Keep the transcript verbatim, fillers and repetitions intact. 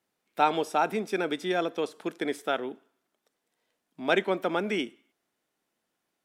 తాము సాధించిన విజయాలతో స్ఫూర్తినిస్తారు. మరికొంతమంది